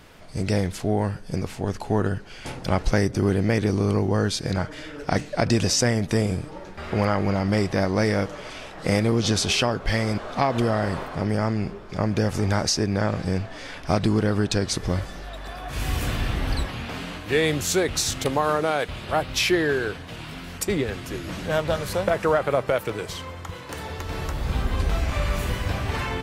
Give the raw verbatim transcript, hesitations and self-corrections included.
in game four in the fourth quarter, and I played through it and made it a little worse. And I, I, I did the same thing when I when I made that layup, and it was just a sharp pain. I'll be all right. I mean, I'm I'm definitely not sitting out, and I'll do whatever it takes to play. Game six tomorrow night, right here, T N T. You have done the same. Back to wrap it up after this.